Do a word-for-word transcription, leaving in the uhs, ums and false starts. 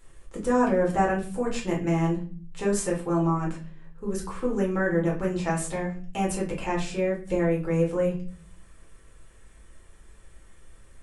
the daughter of that unfortunate man, Joseph Wilmot, who was cruelly murdered at Winchester," answered the cashier very gravely.